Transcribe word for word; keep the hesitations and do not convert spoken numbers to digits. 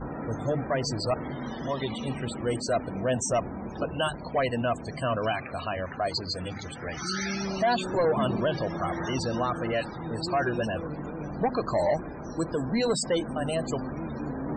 With home prices up, mortgage interest rates up, and rents up, but not quite enough to counteract the higher prices and interest rates. Cash flow on rental properties in Lafayette is harder than ever. Book a call with the Real Estate Financial